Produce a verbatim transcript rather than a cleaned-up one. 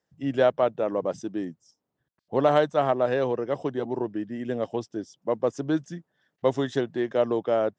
ile a patalwa basebetsi. Ho la ha etsahala he hore ka kgwedi ya borobedi ile nga hostess ba basebetsi ba fuwe tjhelete e kalo ka